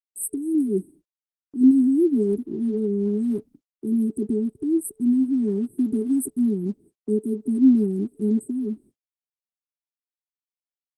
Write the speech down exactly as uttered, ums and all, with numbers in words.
Stanley, on the Harvard, there were a lot, and with the doctors and the hair he did his own, like a good man and true.